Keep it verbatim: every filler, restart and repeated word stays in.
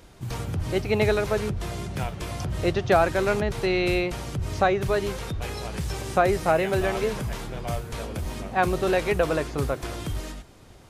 ਇਹ 'ਚ ਕਿੰਨੇ ਕਲਰ ਭਾਜੀ? ਇਹ 'ਚ ਚਾਰ ਕਲਰ ਨੇ। ਤੇ ਸਾਈਜ਼ ਭਾਜੀ? ਸਾਈਜ਼ ਸਾਰੇ ਮਿਲ ਜਾਣਗੇ ਐਮ ਤੋਂ ਲੈ ਕੇ ਡਬਲ ਐਕਸਲ ਤੱਕ।